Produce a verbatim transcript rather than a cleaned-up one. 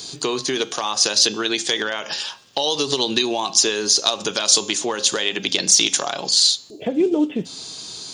go through the process and really figure out all the little nuances of the vessel before it's ready to begin sea trials. Have you noticed